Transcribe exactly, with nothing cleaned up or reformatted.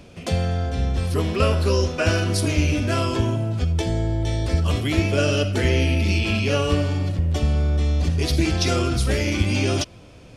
From local bands we know on Reverb Radio, it's Pete Jones Radio.